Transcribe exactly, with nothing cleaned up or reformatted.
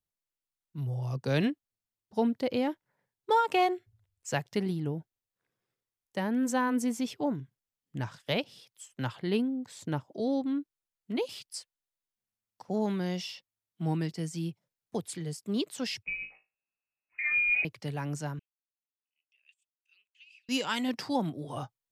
»Morgen?« brummte er. »Morgen«, sagte Lilo. Dann sahen sie sich um. Nach rechts, nach links, nach oben. Nichts. »Komisch«, murmelte sie. »Butzel ist nie zu spät«, nickte langsam. »Wie eine Turmuhr«,